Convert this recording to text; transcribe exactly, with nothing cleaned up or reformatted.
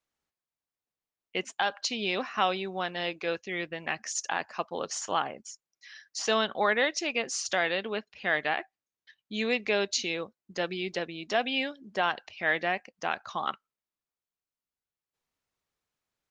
It's up to you how you want to go through the next uh, couple of slides. So in order to get started with Pear Deck, you would go to w w w dot pear deck dot com.